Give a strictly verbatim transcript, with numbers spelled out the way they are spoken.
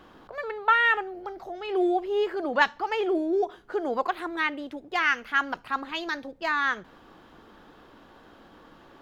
ก็มันเป็นบ้ามันมันคงไม่รู้พี่คือหนูแบบก็ไม่รู้คือหนูแบบก็ทำงานดีทุกอย่างทำแบบทำให้มันทุกอย่าง